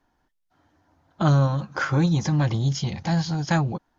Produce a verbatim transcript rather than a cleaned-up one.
嗯，可以这么理解，但是在我